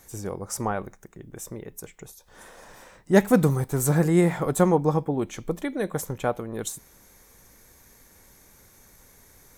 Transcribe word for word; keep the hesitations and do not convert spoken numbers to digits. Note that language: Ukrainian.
Фізіолог, смайлик такий, де сміється щось. Як ви думаєте, взагалі, о цьому благополуччю потрібно якось навчати в університеті?